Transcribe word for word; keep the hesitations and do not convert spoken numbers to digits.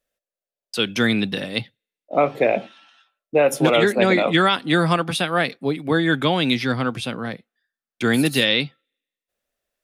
So during the day. Okay. That's what no, I was thinking no, of. You're on, you're one hundred percent right. Where you're going is you're one hundred percent right. During the day,